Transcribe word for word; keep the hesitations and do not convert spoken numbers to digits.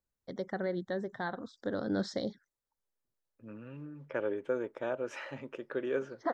de carreritas de carros, pero no sé. Mm, carreritas de carros, qué curioso.